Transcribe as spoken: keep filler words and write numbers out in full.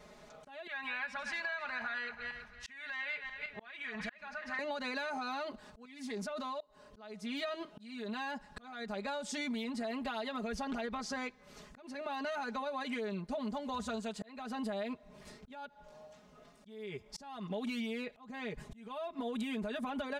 第一樣嘢，首先咧，我哋係處理委員請假申請，我哋咧響會議前收到黎子欣議員咧，佢係提交書面請假，因為佢身體不適。咁請問咧，係各位委員通唔通過上述請假申請？一、二、三，冇異議。OK， 如果冇議員提出反對咧，